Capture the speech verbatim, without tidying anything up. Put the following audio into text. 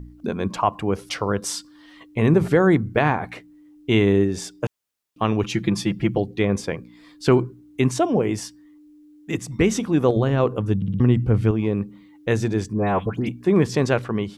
and then topped with turrets. And in the very back is a on which you can see people dancing. So in some ways, it's basically the layout of the Germany Pavilion as it is now. But the thing that stands out for me